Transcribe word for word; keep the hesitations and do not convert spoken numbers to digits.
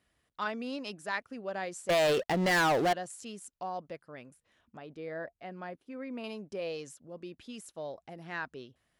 I mean exactly what I say, and now let us cease all bickerings, my dear, and my few remaining days will be peaceful and happy.